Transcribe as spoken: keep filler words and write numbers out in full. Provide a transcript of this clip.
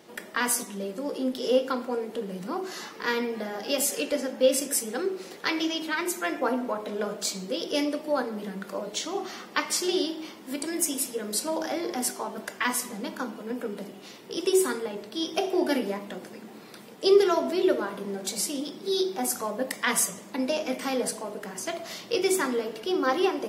Acid లేదు, ఇంక ఏ component లేదు. And yes it is a basic serum. And ఇది ట్రాన్స్పరెంట్ వైట్ బాటిల్లో వచ్చింది. ఎందుకు అని మీరు అనుకోవచ్చు. యాక్చువల్లీ విటమిన్ సి సీరమ్స్ లో ఎల్ అస్కార్బిక్ యాసిడ్ అనే కంపోనెంట్ ఉంటుంది. ఇది సన్లైట్ కి ఎక్కువగా రియాక్ట్ అవుతుంది. ఇందులో వీళ్ళు వాడింది వచ్చేసి ఈ అస్కార్బిక్ యాసిడ్ అంటే ఎథైల్ అస్కార్బిక్ యాసిడ్. ఇది సన్లైట్ కి మరీ అంత